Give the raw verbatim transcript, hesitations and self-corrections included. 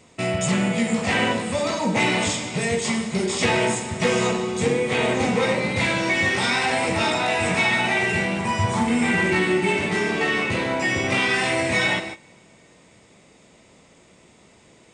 Do you ever wish that you could chase the day away? High, high, high, high, high.